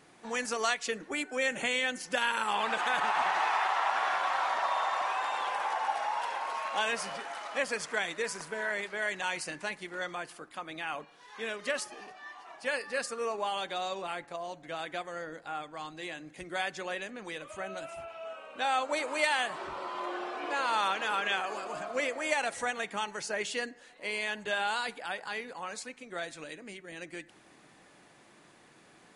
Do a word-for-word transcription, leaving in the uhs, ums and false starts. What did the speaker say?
Wins election, we win hands down. uh, this is this is great. This is very very nice, and thank you very much for coming out. You know, just just, just a little while ago, I called uh, Governor uh, Romney and congratulated him, and we had a friendly. No, we we had. No, no, no. We we had a friendly conversation, and uh, I, I, I honestly congratulate him. He ran a good.